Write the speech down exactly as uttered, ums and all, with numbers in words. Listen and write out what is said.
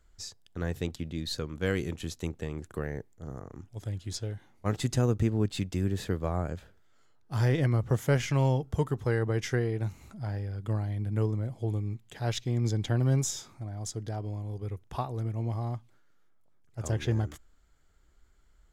And I think you do some very interesting things, Grant. Um, well, thank you, sir. Why don't you tell the people what you do to survive? I am a professional poker player by trade. I uh, grind No Limit Hold'em cash games and tournaments, and I also dabble in a little bit of Pot Limit Omaha. That's oh, actually man. my